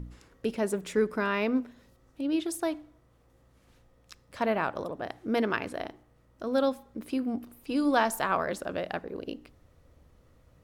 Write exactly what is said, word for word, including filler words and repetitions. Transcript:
because of true crime, maybe just like cut it out a little bit, minimize it, a little few few less hours of it every week.